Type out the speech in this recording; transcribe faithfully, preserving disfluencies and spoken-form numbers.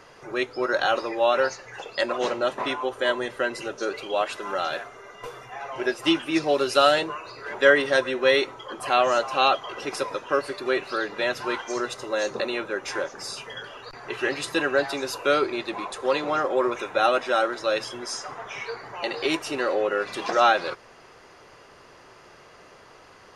wakeboarder out of the water and to hold enough people, family and friends in the boat to watch them ride. With its deep V-hull design, very heavy weight, and tower on top, it kicks up the perfect weight for advanced wakeboarders to land any of their tricks. If you're interested in renting this boat, you need to be twenty-one or older with a valid driver's license and eighteen or older to drive it.